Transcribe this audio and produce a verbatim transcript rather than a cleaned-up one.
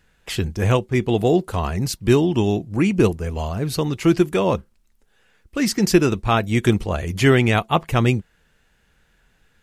to help people of all kinds build or rebuild their lives on the truth of God. Please consider the part you can play during our upcoming